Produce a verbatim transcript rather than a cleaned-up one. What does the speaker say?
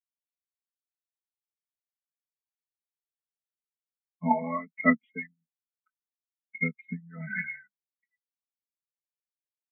or touching, touching your hand.